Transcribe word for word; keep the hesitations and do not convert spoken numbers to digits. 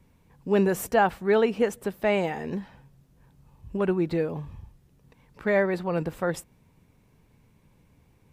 When the stuff really hits the fan, what do we do? Prayer is one of the first